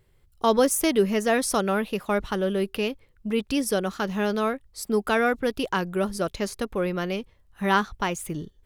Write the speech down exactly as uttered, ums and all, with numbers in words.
অৱশ্যে দুহেজাৰ চনৰ শেষৰ ফাললৈকে ব্ৰিটিছ জনসাধাৰণৰ স্নুকাৰৰ প্ৰতি আগ্ৰহ যথেষ্ট পৰিমাণে হ্ৰাস পাইছিল।